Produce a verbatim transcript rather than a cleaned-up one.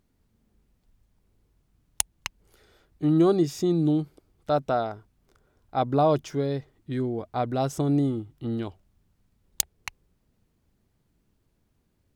Nyon isi nu tata abla ochue yo abla soni nyon.